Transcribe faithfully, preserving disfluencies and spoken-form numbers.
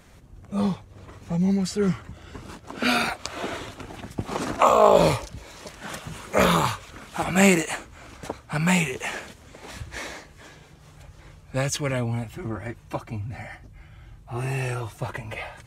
Oh, I'm almost through. Oh, oh, I made it. I made it. That's what I went through right fucking there. Little fucking gap.